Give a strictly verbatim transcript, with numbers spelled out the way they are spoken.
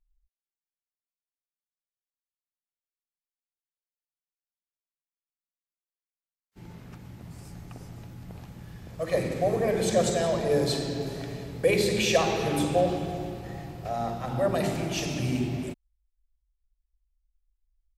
Okay, what we're going to discuss now is basic shot principle uh, on where my feet should be